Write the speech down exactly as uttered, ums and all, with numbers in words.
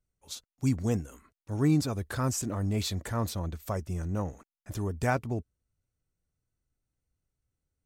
we win them. Marines are the constant our nation counts on to fight the unknown. And through adaptable